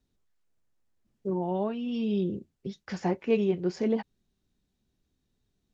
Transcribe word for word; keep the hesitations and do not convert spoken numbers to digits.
No, y, y cosa queriéndose